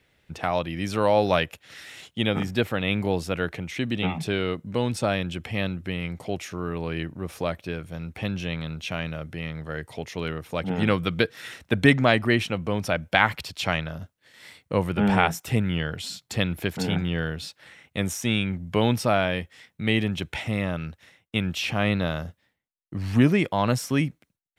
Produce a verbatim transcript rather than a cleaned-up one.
mentality. These are all like, you know, these different angles that are contributing to bonsai in Japan being culturally reflective and penjing in China being very culturally reflective. Mm. You know, the the big migration of bonsai back to China over the mm. past ten years, ten, fifteen mm. years, and seeing bonsai made in Japan, in China, really honestly